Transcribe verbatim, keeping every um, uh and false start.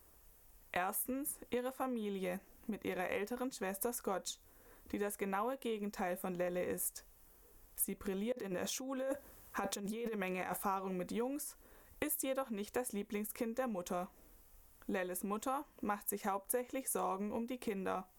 Erstens ihre Familie mit ihrer älteren Schwester Scotch, die das genaue Gegenteil von Lelle ist. Sie brilliert in der Schule, hat schon jede Menge Erfahrung mit Jungs, ist jedoch nicht das Lieblingskind der Mutter. Lelles Mutter macht sich hauptsächlich Sorgen um die Kinder.